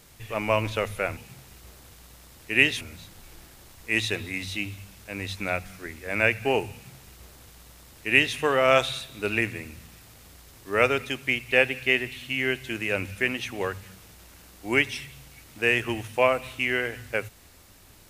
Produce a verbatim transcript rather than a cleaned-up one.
amongst our family. It is, isn't easy and is not free. And I quote, "It is for us, the living, rather to be dedicated here to the unfinished work, which they who fought here have